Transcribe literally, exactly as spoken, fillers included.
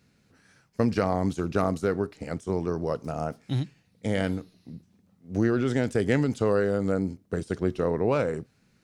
from jobs or jobs that were canceled or whatnot. Mm-hmm. And we were just going to take inventory and then basically throw it away.